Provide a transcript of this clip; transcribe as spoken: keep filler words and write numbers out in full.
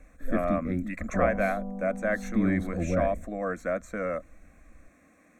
Um, you can try that. That's actually with Shaw floors. That's a